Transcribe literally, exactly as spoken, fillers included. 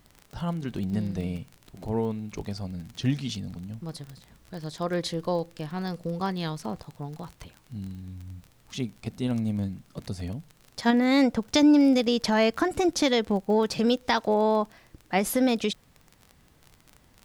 사람들도 있는데 음. 또 그런 쪽에서는 즐기시는군요. 맞아요, 맞아요. 그래서 저를 즐겁게 하는 공간이어서 더 그런 것 같아요. 음, 혹시 개띠랑님은 어떠세요? 저는 독자님들이 저의 컨텐츠를 보고 재밌다고 말씀해 주시